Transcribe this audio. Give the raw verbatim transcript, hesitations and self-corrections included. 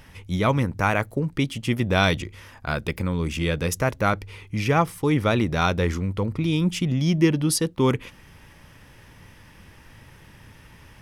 e aumentar a competitividade. A tecnologia da startup já foi validada junto a um cliente líder do setor